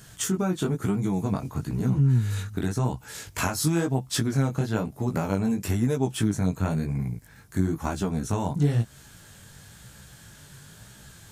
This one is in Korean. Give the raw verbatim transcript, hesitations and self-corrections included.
출발점이 그런 경우가 많거든요. 음. 그래서 다수의 법칙을 생각하지 않고 나라는 개인의 법칙을 생각하는 그 과정에서 예.